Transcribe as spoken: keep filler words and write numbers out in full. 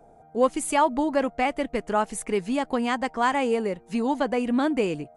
O oficial búlgaro Peter Petrov escrevia à cunhada Clara Eller, viúva da irmã dele.